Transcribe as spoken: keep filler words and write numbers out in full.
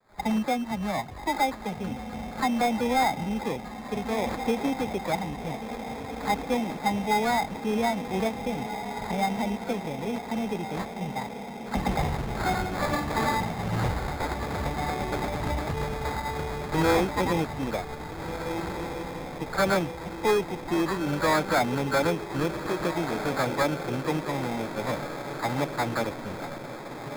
등장하며 포괄적인 판단대와 미국 그리고 제재제재과 함께 각종 정보와 기한 오락 등 다양한 설계를 전해드리고 있습니다. 네, 확인했습니다. 북한은 첩보의 지시를 인정하지 않는다는 국내 세계적인 외교관관 공동성명에 대해 강력 반발했습니다.